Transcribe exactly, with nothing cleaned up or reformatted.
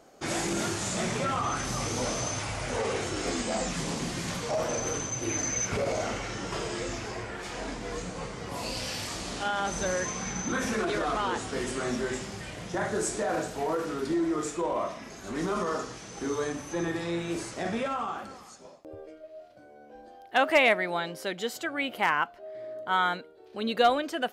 Ah, Zerg. Mission accomplished, Space Rangers. Check the status board to review your score. And remember, to infinity and beyond! Okay, everyone, so just to recap, um, when you go into the